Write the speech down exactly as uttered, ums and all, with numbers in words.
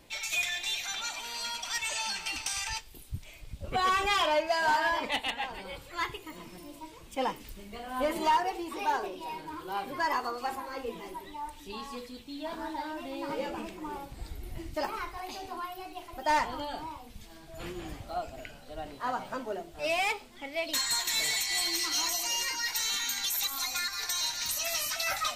चला ये सियाव रे बीस बाल दुबारा बाबा sama ये शीशे चुतिया बना दे चला बता आवा हम बोलो ए रेडी